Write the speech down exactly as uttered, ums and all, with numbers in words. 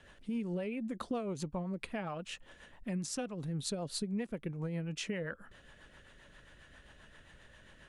He laid the clothes upon the couch and settled himself significantly in a chair.